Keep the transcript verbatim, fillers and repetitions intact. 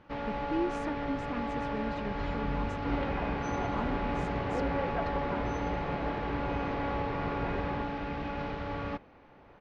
If these circumstances raise your curiosity, I will say so.